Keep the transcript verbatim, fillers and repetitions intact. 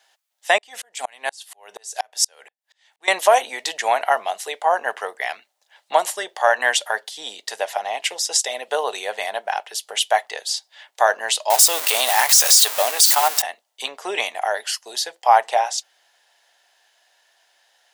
Thank you for joining us for this episode. We invite you to join our monthly partner program. Monthly partners are key to the financial sustainability of Anabaptist Perspectives. Partners also gain access to bonus content, including our exclusive podcast,